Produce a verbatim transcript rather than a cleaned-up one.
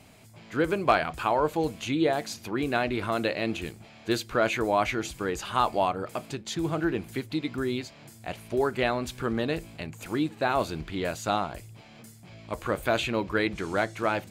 Driven by a powerful G X three ninety Honda engine, this pressure washer sprays hot water up to two hundred fifty degrees at four gallons per minute and three thousand P S I. A professional-grade direct drive